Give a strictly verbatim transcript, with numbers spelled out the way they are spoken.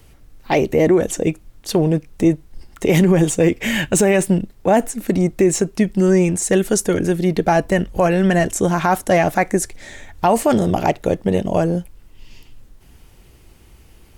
nej, det er du altså ikke, Tone, det, det er du altså ikke. Og så er jeg sådan, what? Fordi det er så dybt nede i ens selvforståelse, fordi det er bare den rolle, man altid har haft, og jeg har faktisk affundet mig ret godt med den rolle.